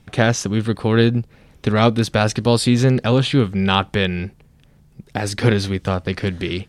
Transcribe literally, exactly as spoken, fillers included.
podcasts that we've recorded throughout this basketball season, L S U have not been as good as we thought they could be.